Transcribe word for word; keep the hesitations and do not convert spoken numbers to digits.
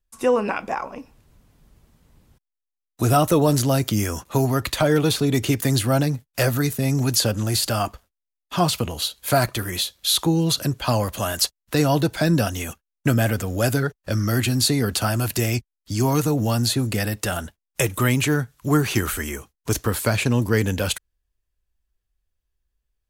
Still am not bowing. Without the ones like you, who work tirelessly to keep things running, everything would suddenly stop. Hospitals, factories, schools, and power plants, they all depend on you. No matter the weather, emergency, or time of day, you're the ones who get it done. At Grainger, we're here for you with professional-grade industrial